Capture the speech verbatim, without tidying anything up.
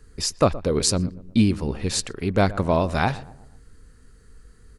I thought there was some evil history back of all that.